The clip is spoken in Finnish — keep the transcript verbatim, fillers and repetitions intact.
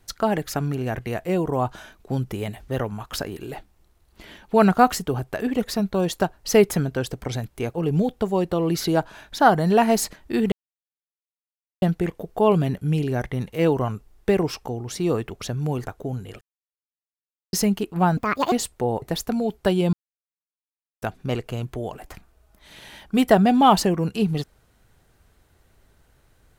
kahdeksan miljardia euroa kuntien veronmaksajille. Vuonna kaksituhattayhdeksäntoista seitsemäntoista prosenttia oli muuttovoitollisia, saaden lähes yksi pilkku kolme miljardin euron peruskoulusijoituksen muilta kunnilta. Senkin Vantaa ja Espoo tästä muuttajien melkein puolet. Mitä me maaseudun ihmiset